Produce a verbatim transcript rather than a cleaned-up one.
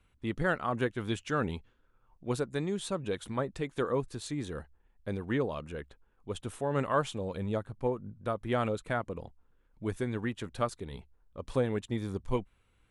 The apparent object of this journey was that the new subjects might take their oath to Caesar, and the real object was to form an arsenal in Jacopo da Piano's capital, within the reach of Tuscany, a plan which neither the Pope